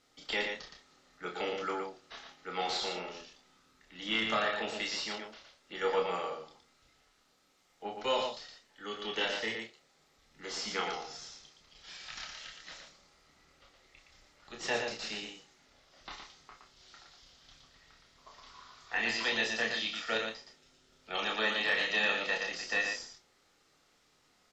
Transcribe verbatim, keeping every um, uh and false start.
Quête, le complot, le mensonge, lié par la confession et le remords. Aux portes, l'autodafé, le silence. Écoute ça, petite fille. Un esprit nostalgique flotte, mais on ne voit ni la laideur ni la tristesse.